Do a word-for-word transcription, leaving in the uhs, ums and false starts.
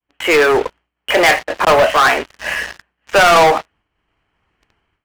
to connect the poet lines. So